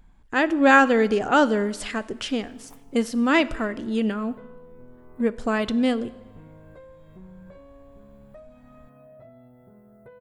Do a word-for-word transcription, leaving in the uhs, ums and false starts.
I'd rather the others had the chance. It's my party, you know, replied Millie.